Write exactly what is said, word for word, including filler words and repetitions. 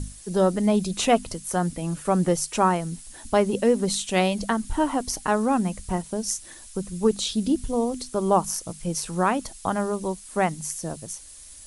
The Daubeny detracted something from this triumph by the overstrained and perhaps ironic pathos with which he deplored the loss of his right honourable friend's service.